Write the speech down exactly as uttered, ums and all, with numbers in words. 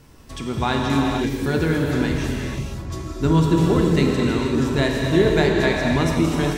to provide you with further information. The most important thing to know is that clear backpacks must be transported